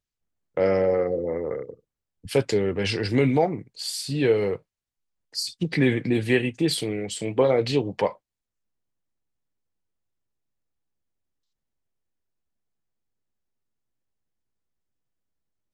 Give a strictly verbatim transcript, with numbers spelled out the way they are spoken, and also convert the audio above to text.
Euh, En fait, euh, bah, je, je me demande si, euh, si toutes les, les vérités sont, sont bonnes à dire ou pas.